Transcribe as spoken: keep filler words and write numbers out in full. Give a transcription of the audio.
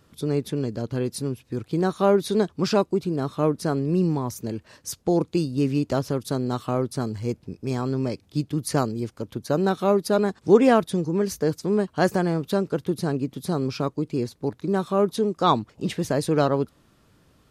ութսուներիությունն է դադարեցնում Սփյուռքի նախարարությունը, մշակույթի նախարարության մի մասն էլ սպորտի եւ երիտասարդության նախարարության հետ միանում է գիտության եւ կրթության նախարարությանը, որի արդյունքում էլ ստեղծվում է Հայաստանի Հանրապետության կրթության, գիտության, մշակույթի եւ սպորտի նախարարություն կամ, ինչպես այսօր առավոտ